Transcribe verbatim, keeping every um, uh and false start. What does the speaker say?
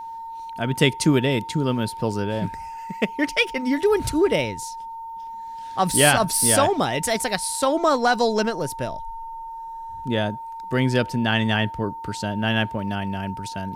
I would take two a day, two Limitless pills a day. you're taking, you're doing two a days of yeah, of yeah. Soma. It's it's like a Soma level Limitless pill. Yeah, brings it up to ninety-nine percent, ninety-nine point nine nine percent